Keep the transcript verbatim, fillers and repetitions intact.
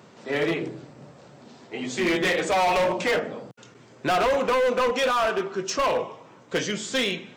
There it is. And you see that it's all over Kimberly. Now don't, don't, don't get out of the control, because you see